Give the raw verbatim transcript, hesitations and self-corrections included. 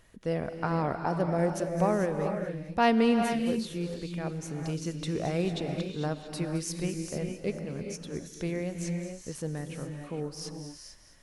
There are other modes of borrowing, by means of which youth becomes indebted to age and love to respect and ignorance to experience is a matter of course.